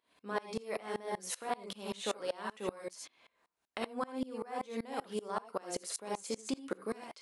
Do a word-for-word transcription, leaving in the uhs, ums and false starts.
My dear M M's friend came shortly afterwards, and when he read your note he likewise expressed his deep regret.